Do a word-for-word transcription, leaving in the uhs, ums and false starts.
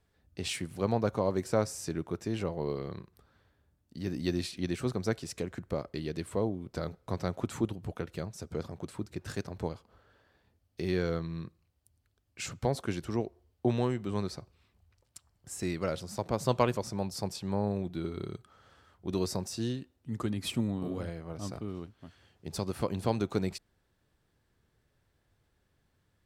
Et je suis vraiment d'accord avec ça. C'est le côté genre... Il euh, y, y, y a des choses comme ça qui ne se calculent pas. Et il y a des fois où t'as un, quand tu as un coup de foudre pour quelqu'un, ça peut être un coup de foudre qui est très temporaire. Et euh, je pense que j'ai toujours au moins eu besoin de ça. C'est, voilà, sans, sans parler forcément de sentiments ou de, ou de ressenti. Une connexion euh, ouais, voilà, un ça. peu... Ouais, ouais. Une, sorte de for- une forme de connexion.